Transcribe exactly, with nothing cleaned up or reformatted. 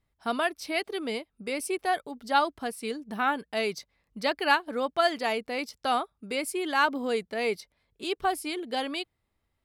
हमर क्षेत्रमे बेसीतर उपजाउ फसिल धान अछि जकरा रोपल जाइत अछि तँ बेसी लाभ होइत अछि, ई फसिल गर्मीक